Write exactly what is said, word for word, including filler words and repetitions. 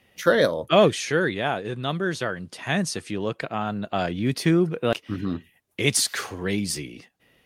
trail. Oh, sure. Yeah. The numbers are intense. If you look on uh, YouTube, like mm-hmm. it's crazy.